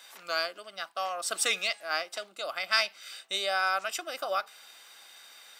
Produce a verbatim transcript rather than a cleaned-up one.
Đấy, lúc mà nhạc to sầm sình ấy, đấy, trông kiểu hay hay. Thì uh, nói chung là cái khẩu